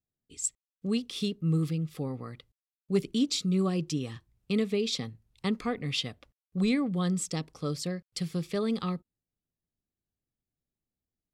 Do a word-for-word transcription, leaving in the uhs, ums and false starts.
we keep moving forward. With each new idea, innovation, and partnership, we're one step closer to fulfilling our